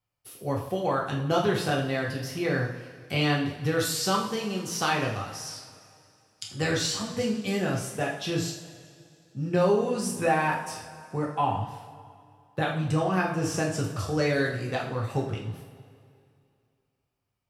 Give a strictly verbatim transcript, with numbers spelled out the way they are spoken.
or four, another set of narratives here, and there's something inside of us. There's something in us that just knows that we're off, that we don't have this sense of clarity that we're hoping.